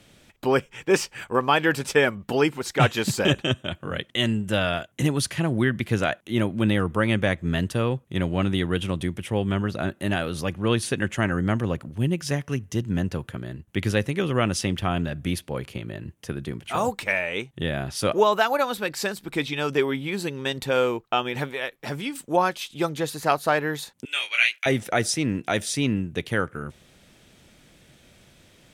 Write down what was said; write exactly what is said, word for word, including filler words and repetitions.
Ble- this reminder to Tim, bleep what Scott just said. Right. And uh, and it was kind of weird because, I, you know, when they were bringing back Mento, you know, one of the original Doom Patrol members, I, and I was like really sitting there trying to remember, like, when exactly did Mento come in? Because I think it was around the same time that Beast Boy came in to the Doom Patrol. Okay. Yeah. So Well, that would almost make sense because, you know, they were using Mento. I mean, have, have you watched Young Justice Outsiders? No, but I, I've, I've seen I've seen the character.